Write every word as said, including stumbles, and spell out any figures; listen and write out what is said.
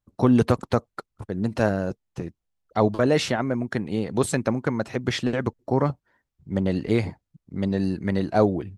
كل طاقتك في ان انت ت... او بلاش يا عم، ممكن ايه، بص انت ممكن ما تحبش لعب الكوره من الايه، من ال... من الاول،